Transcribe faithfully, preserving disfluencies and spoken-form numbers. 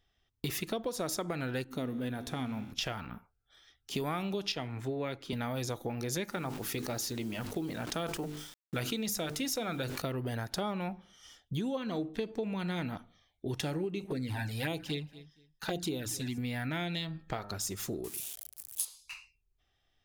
Ifikapo saa saba na dakika arobaini na tano mchana, kiwango cha mvua kinaweza kuongezeka na kufika asilimia kumi na tatu, lakini saa tisa na dakika arobaini na tano jua na upepo mwanana utarudi kwenye hali yake kati ya asilimia nane mpaka sifuri.